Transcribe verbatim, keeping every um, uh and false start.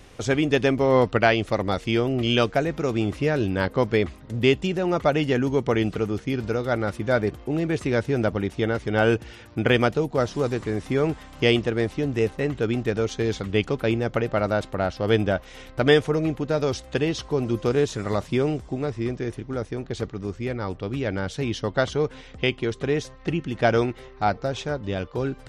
Se vinte tempo para a información local e provincial na COPE. Detida unha parella Lugo por introducir droga na cidade. Unha investigación da Policía Nacional rematou coa súa detención e a intervención de ciento vinte doses de cocaína preparadas para a súa venda. Tamén foron imputados tres condutores en relación cun accidente de circulación que se producía na autovía na seis. O caso é que os tres triplicaron a taxa de alcohol